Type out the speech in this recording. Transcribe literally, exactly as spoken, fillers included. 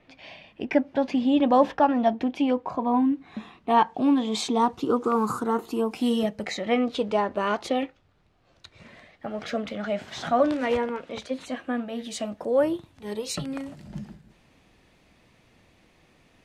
Ik heb dat hij hier naar boven kan en dat doet hij ook gewoon. Daaronder dus slaapt hij ook wel en graaft hij ook. Hier heb ik zijn rennetje, daar water. Dan moet ik zo meteen nog even verschonen. Maar ja, dan is dit zeg maar een beetje zijn kooi. Daar is hij nu.